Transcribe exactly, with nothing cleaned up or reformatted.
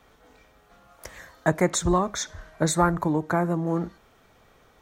Aquests blocs es van col·locar damunt